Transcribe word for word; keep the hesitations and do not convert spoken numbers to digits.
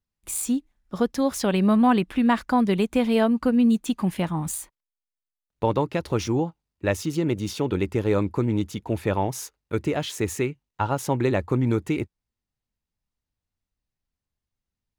X I, retour sur les moments les plus marquants de l'Ethereum Community Conference. Pendant quatre jours, la sixième édition de l'Ethereum Community Conference, E T H C C, a rassemblé la communauté